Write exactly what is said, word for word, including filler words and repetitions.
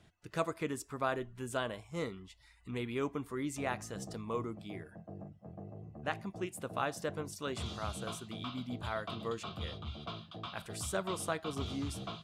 The cover kit is provided to design a hinge and may be opened for easy access to motor gear. That completes the five-step installation process of the E B D Power Conversion Kit. After several cycles of use,